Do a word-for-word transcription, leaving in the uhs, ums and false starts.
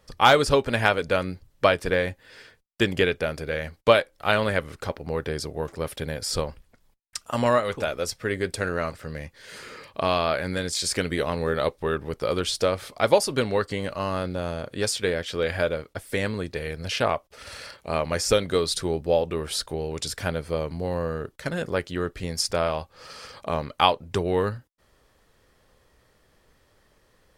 I was hoping to have it done by today. Didn't get it done today, but I only have a couple more days of work left in it, so I'm all right with cool. that. That's a pretty good turnaround for me. Uh, and then it's just going to be onward and upward with the other stuff. I've also been working on, uh, yesterday actually, I had a, a family day in the shop. Uh, my son goes to a Waldorf school, which is kind of a more, kind of like European style, um, outdoor